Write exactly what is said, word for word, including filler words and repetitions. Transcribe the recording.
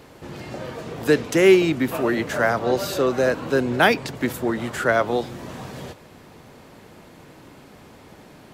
the day before you travel so that the night before you travel